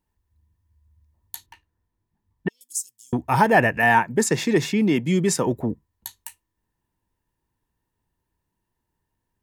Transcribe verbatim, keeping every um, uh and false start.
A haɗa da ɗaya bisa shida shine biyu bisa uku.